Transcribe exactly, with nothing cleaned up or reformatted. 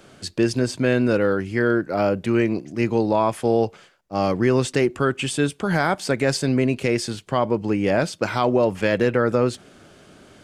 businessmen that are here uh, doing legal, lawful uh, real estate purchases? Perhaps. I guess in many cases, probably yes. But how well vetted are those?